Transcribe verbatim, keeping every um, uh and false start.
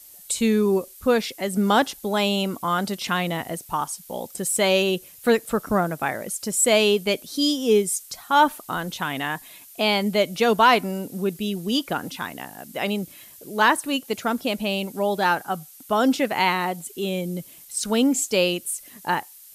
to push as much blame onto China as possible, to say for, for coronavirus, to say that he is tough on China and that Joe Biden would be weak on China. I mean, last week, the Trump campaign rolled out a bunch of ads in swing states uh,